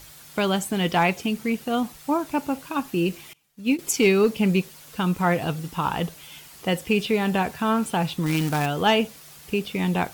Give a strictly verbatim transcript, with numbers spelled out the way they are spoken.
For less than a dive tank refill or a cup of coffee, you too can become part of the pod. That's patreon.com slash marinebiolife, patreon.com